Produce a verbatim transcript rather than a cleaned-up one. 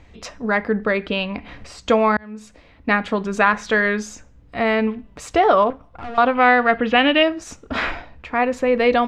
record-breaking storms, natural disasters, and still, a lot of our representatives try to say they don't